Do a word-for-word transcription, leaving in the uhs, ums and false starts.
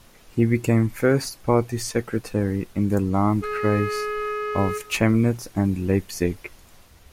He became first party secretary in the Landkreis of Chemnitz and Leipzig.